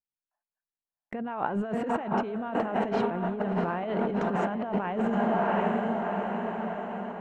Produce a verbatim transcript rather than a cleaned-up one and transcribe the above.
Genau, also es ist ein Thema tatsächlich bei jedem, weil interessanterweise